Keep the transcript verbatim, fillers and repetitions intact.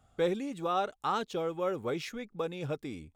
પહેલી જ વાર આ ચળવળ વૈશ્વિક બની હતી.